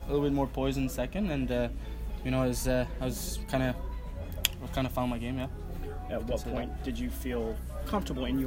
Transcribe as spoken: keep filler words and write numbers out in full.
a little bit more poised in the second, and uh, you know, as uh, I was kind of kind of found my game. Yeah. At what point did you feel comfortable in your